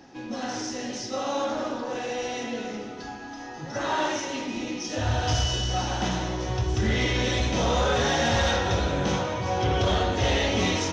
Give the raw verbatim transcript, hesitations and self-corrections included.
My sins far away, rising He justified, freely forever.